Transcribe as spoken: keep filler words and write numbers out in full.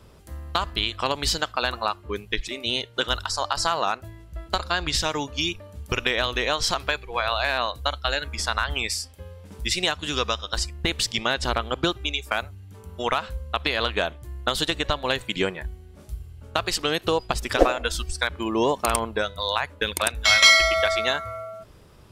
Tapi kalau misalnya kalian ngelakuin tips ini dengan asal-asalan, ntar kalian bisa rugi ber-D L D L sampai ber-W L L. Ntar kalian bisa nangis. Di sini aku juga bakal kasih tips gimana cara nge-build minivan murah tapi elegan. Langsung aja kita mulai videonya. Tapi sebelum itu pastikan kalian udah subscribe dulu, kalian udah nge-like dan kalian nyalain notifikasinya